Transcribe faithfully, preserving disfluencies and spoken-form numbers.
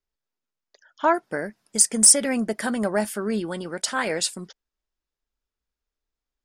Harper is considering becoming a referee when he retires from playing.